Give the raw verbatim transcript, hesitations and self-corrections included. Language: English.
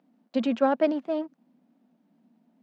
Did you drop anything?